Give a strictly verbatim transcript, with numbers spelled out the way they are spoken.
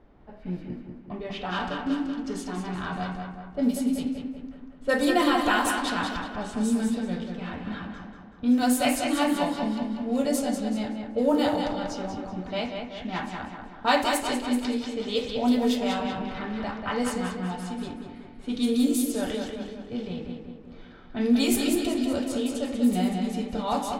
erfinden. Und wir starteten die Zusammenarbeit der Missing. Sabine hat das geschafft, was niemand für möglich gehalten hat. In nur sechseinhalb Wochen wurde Sabine ohne Operation komplett schmerzfrei. Heute ist sie glücklich, sie lebt ohne Beschwerden und kann wieder alles machen, was sie will. Sie genießt so richtig ihr Leben. Und in diesem Interview erzählt Sabine, wie sie trotz